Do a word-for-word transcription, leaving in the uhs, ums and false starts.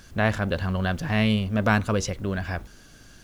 ได้ครับเดี๋ยวทางโรงแรมจะให้แม่บ้านเข้าไปเช็คดูนะครับ